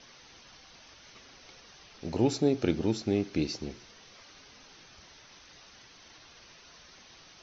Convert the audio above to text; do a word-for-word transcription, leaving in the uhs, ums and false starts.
грустные прегрустные песни